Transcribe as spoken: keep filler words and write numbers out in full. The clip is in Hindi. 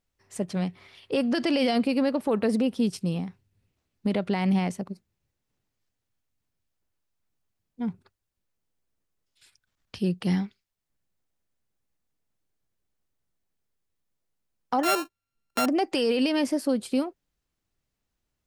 सच में। एक दो तो ले जाऊं क्योंकि मेरे को फोटोज भी खींचनी है। मेरा प्लान है ऐसा कुछ। हाँ, ठीक है। और मैं और मैं तेरे लिए मैं ऐसे सोच रही हूँ।